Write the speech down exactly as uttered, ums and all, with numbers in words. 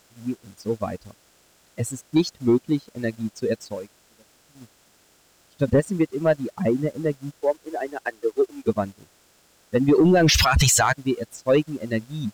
und so weiter. Es ist nicht möglich, Energie zu erzeugen. Stattdessen wird immer die eine Energieform in eine andere umgewandelt. Wenn wir umgangssprachlich sagen, wir erzeugen Energie,